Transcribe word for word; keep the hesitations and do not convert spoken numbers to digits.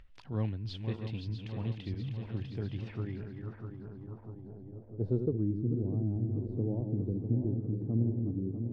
Romans fifteen, twenty-two through thirty-three. This is the reason why I have so often been hindered from coming to you.